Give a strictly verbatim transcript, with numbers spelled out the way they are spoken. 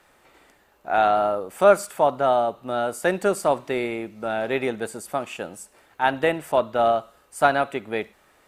Uh, first for the uh, centers of the uh, radial basis functions and then for the synaptic weight.